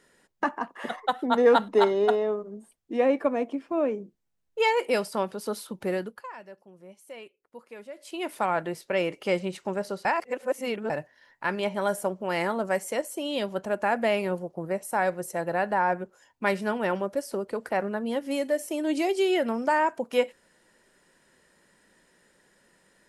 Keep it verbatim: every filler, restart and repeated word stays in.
Meu Deus. E aí, como é que foi? E aí, eu sou uma pessoa super educada, conversei, porque eu já tinha falado isso pra ele, que a gente conversou, ah, ele foi assim, cara, a minha relação com ela vai ser assim, eu vou tratar bem, eu vou conversar, eu vou ser agradável, mas não é uma pessoa que eu quero na minha vida, assim, no dia a dia, não dá, porque